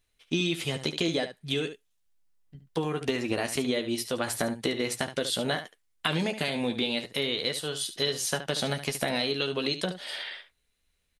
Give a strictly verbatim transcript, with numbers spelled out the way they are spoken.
Y fíjate que ya yo, por desgracia, ya he visto bastante de estas personas. A mí me caen muy bien eh, esos, esas personas que están ahí, los bolitos,